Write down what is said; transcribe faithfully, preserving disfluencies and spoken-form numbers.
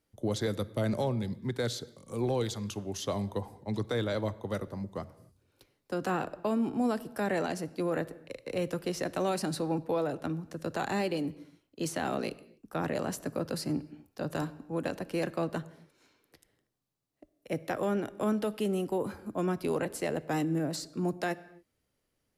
kua sieltä päin on, niin mites Loisan suvussa, onko, onko teillä evakkoverta mukana? Tota, on mullakin karjalaiset juuret, ei toki sieltä Loisan suvun puolelta, mutta tota, äidin isä oli Karjalasta kotoisin tota, Uudelta kirkolta. Että on, on toki niin kuin omat juuret siellä päin myös, mutta